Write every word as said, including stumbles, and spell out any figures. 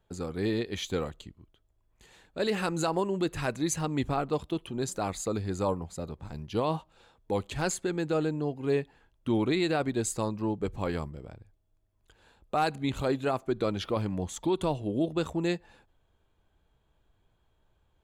هزاره اشتراکی بود. ولی همزمان اون به تدریس هم میپرداخت و تونست در سال هزار و نهصد و پنجاه با کسب مدال نقره دوره دبیرستان رو به پایان ببره. بعد میخائیل رفت به دانشگاه مسکو تا حقوق بخونه